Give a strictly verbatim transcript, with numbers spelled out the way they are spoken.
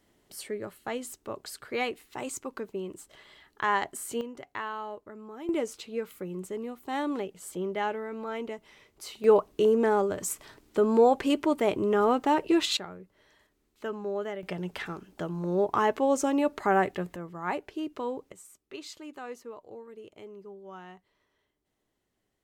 through your Facebooks, create Facebook events, uh, send out reminders to your friends and your family, send out a reminder to your email list. The more people that know about your show, the more that are going to come. The more eyeballs on your product of the right people, especially those who are already in your